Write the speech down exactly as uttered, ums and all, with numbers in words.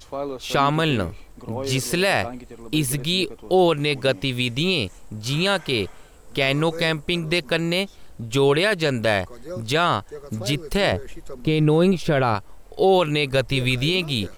शामल न, जिसलै इसगी होरनें गतिविधियें जि'यां कि कैनो कैंपिंग दे कन्नै जोड़ेआ जंदा ऐ जां जित्थै कैनोइंग छड़ा होरनें गतिविधियें गी